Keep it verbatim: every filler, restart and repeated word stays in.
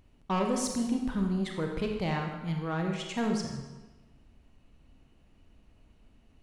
All the speedy ponies were picked out and riders chosen.